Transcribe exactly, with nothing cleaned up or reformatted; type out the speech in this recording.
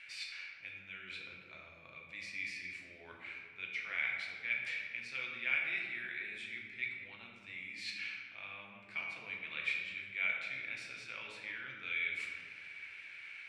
and then there's a, a V C C for the tracks, okay? And so the idea here is you pick one of these um, console emulations. You've got two S S Ls here, the